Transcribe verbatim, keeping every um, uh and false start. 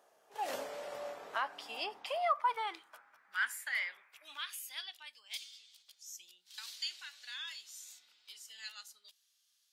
Aqui? Quem é o pai dele? Marcelo. O Marcelo é pai do Eric? Sim. Há um tempo atrás, ele se relacionou